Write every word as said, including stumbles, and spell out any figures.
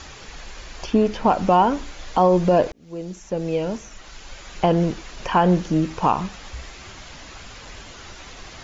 T. Thottbha, Albert Winsemius, and Tan Gee Pa.